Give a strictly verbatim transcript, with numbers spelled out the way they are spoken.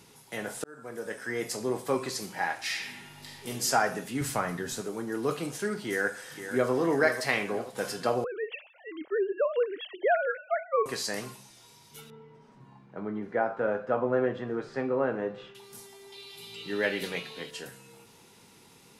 and a third window that creates a little focusing patch inside the viewfinder, so that when you're looking through here, you have a little rectangle that's a double focusing, and when you've got the double image into a single image, you're ready to make a picture.